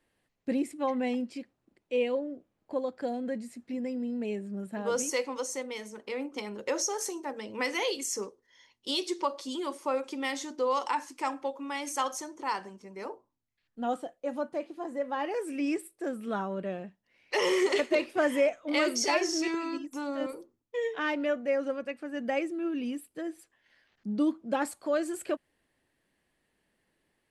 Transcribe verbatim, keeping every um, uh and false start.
Principalmente eu colocando a disciplina em mim mesma, sabe? Você com você mesma, eu entendo. Eu sou assim também, mas é isso. E de pouquinho foi o que me ajudou a ficar um pouco mais autocentrada, entendeu? Nossa, eu vou ter que fazer várias listas, Laura. Eu vou ter que fazer Eu umas te dez mil listas. ajudo. Ai, meu Deus, eu vou ter que fazer dez mil listas do- das coisas que eu